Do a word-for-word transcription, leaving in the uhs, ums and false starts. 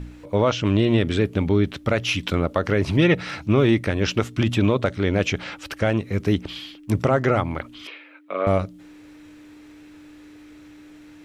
ваше мнение обязательно будет прочитано, по крайней мере, ну и, конечно, вплетено так или иначе в ткань этой программы.